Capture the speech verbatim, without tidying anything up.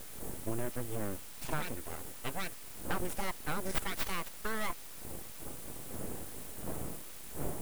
whenever you're talking about it. I want all this stuff, all this fun stuff. Uh,